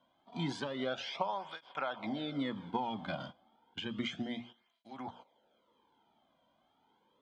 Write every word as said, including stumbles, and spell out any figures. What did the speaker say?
izajaszowe pragnienie Boga, żebyśmy uruchomili